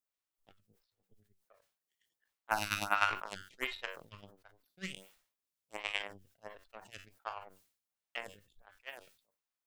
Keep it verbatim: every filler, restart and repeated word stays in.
Uh, I'm recently on three, and uh, it's going to have me called Average Stock Avatar.